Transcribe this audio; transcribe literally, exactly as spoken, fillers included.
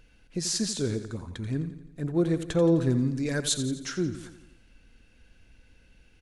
His sister had gone to him and would have told him the absolute truth.